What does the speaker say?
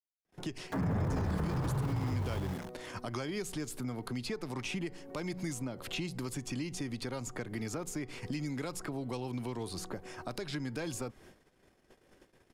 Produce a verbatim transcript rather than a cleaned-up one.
и ведомственными медалями. А главе Следственного комитета вручили памятный знак в честь двадцатилетия ветеранской организации Ленинградского уголовного розыска, а также медаль за